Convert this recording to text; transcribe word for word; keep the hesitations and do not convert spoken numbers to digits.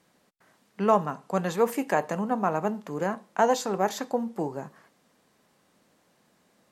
L'home, quan es veu ficat en una mala aventura, ha de salvar-se com puga.